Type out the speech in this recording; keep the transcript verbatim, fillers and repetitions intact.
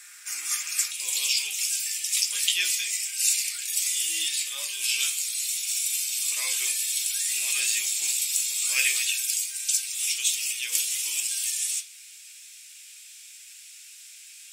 Положу пакеты и сразу же отправлю в морозилку отваривать. Ничего с ними делать не буду.